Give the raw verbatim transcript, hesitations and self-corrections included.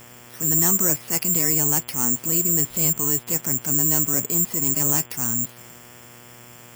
when the number of secondary electrons leaving the sample is different from the number of incident electrons.